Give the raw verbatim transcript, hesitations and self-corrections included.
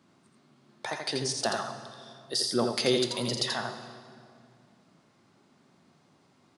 Pakistan is located in the town.